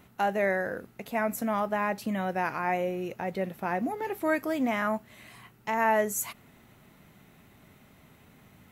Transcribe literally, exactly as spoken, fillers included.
other accounts and all that, you know, that I identify more metaphorically now as